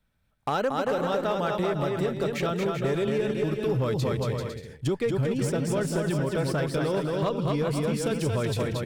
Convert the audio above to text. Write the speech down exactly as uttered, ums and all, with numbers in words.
આરંભ કરમાતા માટે મધ્યમ કક્ષાનું ડેરેલિયર પૂરતું હોય છે, જો કે ઘણી સગવડ સજ્જ મોટરસાયકલો હબ ગિયર્સથી સજ્જ હોય છે.